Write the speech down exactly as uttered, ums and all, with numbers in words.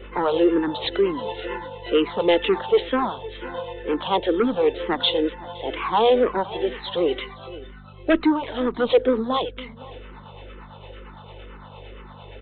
are aluminum screens, asymmetric facades, and cantilevered sections that hang off the street. What do we call visible light?